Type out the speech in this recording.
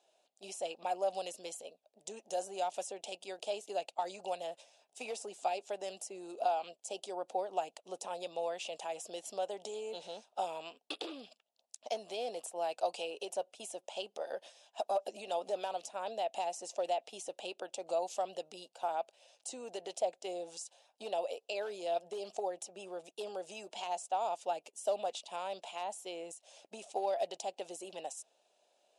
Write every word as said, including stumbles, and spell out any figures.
You say, my loved one is missing. Do, does the officer take your case? You're like, are you going to fiercely fight for them to um, take your report like LaTanya Moore, Shantaya Smith's mother did? Mm-hmm. Um, and then it's like, okay, it's a piece of paper. Uh, you know, the amount of time that passes for that piece of paper to go from the beat cop to the detective's, you know, area, then for it to be rev- in review, passed off. Like, so much time passes before a detective is even a